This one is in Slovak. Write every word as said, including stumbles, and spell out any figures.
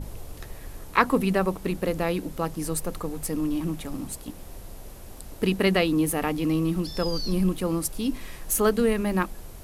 Ako výdavok pri predaji uplatní zostatkovú cenu nehnuteľnosti? Pri predaji nezaradenej nehnuteľnosti sledujeme na